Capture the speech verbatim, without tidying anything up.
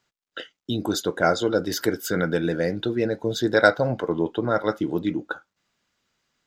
In questo caso la descrizione dell'evento viene considerata un prodotto narrativo di Luca.